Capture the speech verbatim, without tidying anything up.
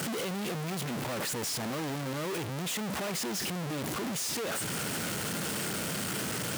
any amusement parks this summer, you know admission prices can be pretty stiff.